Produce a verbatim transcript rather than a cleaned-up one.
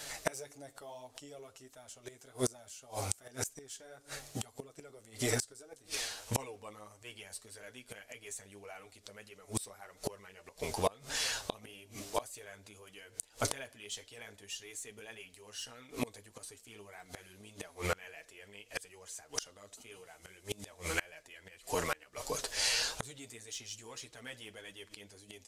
Ezeknek a kialakítása, létrehozása, fejlesztése gyakorlatilag a végéhez közeledik? Valóban a végéhez közeledik, egészen jól állunk, itt a megyében huszonhárom kormányablakunk van, ami azt jelenti, hogy a települések jelentős részéből elég gyorsan, mondhatjuk azt, hogy fél órán belül mindenhonnan el lehet érni, ez egy országos adat, fél órán belül mindenhonnan el lehet érni egy kormányablakot. Az ügyintézés is gyors, itt a megyében egyébként az ügyintézés